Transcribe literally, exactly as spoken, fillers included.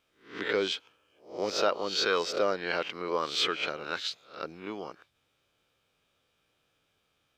because once that one sale is done, you have to move on and search out a next a new one.